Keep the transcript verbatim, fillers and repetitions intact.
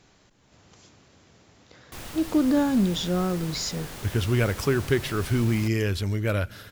Никуда не жалуйся. Because we got a clear picture of who he is, and we've got a